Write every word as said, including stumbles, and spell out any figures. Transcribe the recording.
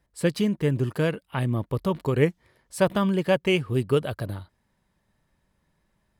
ᱥᱚᱪᱤᱱ ᱛᱮᱱᱫᱩᱞᱠᱚᱨ ᱟᱭᱢᱟ ᱯᱚᱛᱚᱵ ᱠᱚᱨᱮ ᱥᱟᱛᱟᱢ ᱞᱮᱠᱟᱛᱮᱭ ᱦᱩᱭ ᱜᱚᱫ ᱟᱠᱟᱱᱟ ᱾